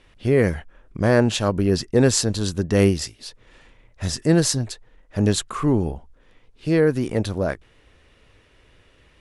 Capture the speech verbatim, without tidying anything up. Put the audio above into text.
Here man shall be as innocent as the daisies, as innocent and as cruel. Here the intellect